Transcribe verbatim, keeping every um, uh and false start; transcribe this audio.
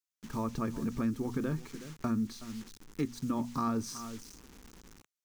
card type in a Planeswalker deck, and it's not as